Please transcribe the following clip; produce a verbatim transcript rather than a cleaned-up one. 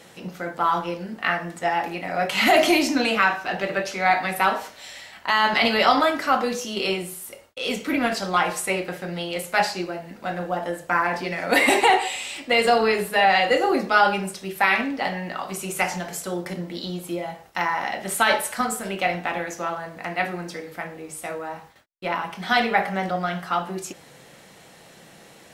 for a bargain and uh, you know, occasionally have a bit of a clear out myself. Um, anyway, online car booty is is pretty much a lifesaver for me, especially when when the weather's bad. You know, there's always uh, there's always bargains to be found, and obviously setting up a stall couldn't be easier. Uh, the site's constantly getting better as well, and, and everyone's really friendly. So uh, yeah, I can highly recommend online car booty.